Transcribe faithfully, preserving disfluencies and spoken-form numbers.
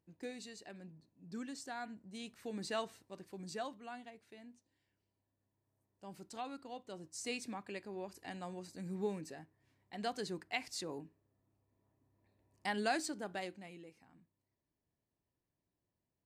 mijn keuzes en mijn doelen staan die ik voor mezelf, wat ik voor mezelf belangrijk vind, dan vertrouw ik erop dat het steeds makkelijker wordt en dan wordt het een gewoonte. En dat is ook echt zo. En luister daarbij ook naar je lichaam.